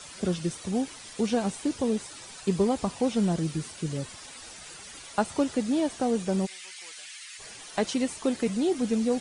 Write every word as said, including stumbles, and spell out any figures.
к Рождеству уже осыпалась и была похожа на рыбий скелет. А сколько дней осталось до Нового года? А через сколько дней будем елку